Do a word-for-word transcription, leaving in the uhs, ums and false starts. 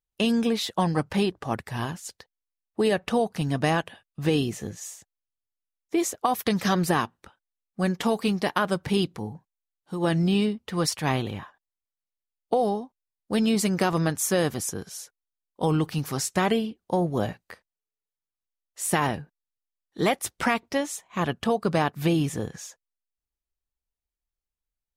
English on Repeat podcast, we are talking about visas. This often comes up when talking to other people who are new to Australia, or when using government services, or looking for study or work. So, let's practice how to talk about visas.